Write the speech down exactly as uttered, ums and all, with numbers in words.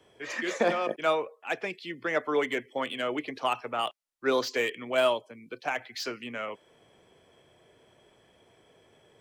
It's good stuff. You know, I think you bring up a really good point. You know, we can talk about real estate and wealth and the tactics of, you know,